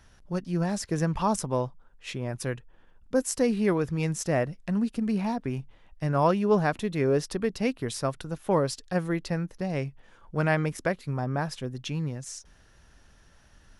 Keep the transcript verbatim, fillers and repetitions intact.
"What you ask is impossible," she answered. "But stay here with me instead, and we can be happy, and all you will have to do is to betake yourself to the forest every tenth day, when I am expecting my master the genius."